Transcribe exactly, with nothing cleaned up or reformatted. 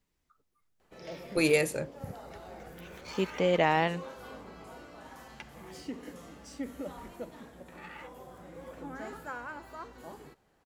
Fui esa. Literal.